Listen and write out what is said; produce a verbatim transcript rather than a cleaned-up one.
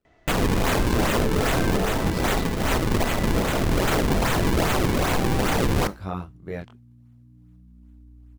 Har været